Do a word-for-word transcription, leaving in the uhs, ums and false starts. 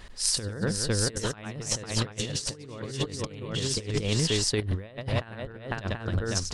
Sir, sir, Highness has graciously ordered Danish Red Hat Dumpling